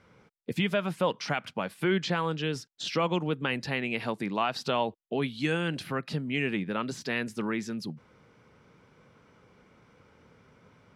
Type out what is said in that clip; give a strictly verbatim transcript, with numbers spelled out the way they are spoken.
If you've ever felt trapped by food challenges, struggled with maintaining a healthy lifestyle, or yearned for a community that understands the reasons